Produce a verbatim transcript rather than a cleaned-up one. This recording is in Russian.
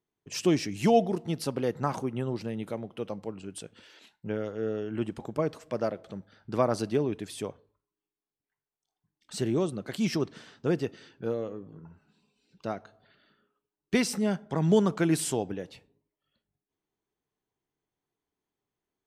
Что еще? Йогуртница, блядь, нахуй ненужная никому, кто там пользуется. Люди покупают их в подарок, потом два раза делают и все. Серьезно? Какие еще вот... Давайте... Э, так. Песня про моноколесо, блядь.